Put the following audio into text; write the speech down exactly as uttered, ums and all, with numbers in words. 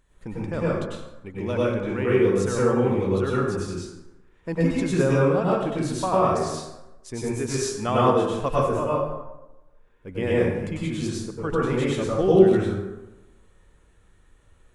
contempt, neglect, and rail and ceremonial observances, and teaches them not to despise, since this knowledge puffeth up. Again, he teaches the pertinacity of holders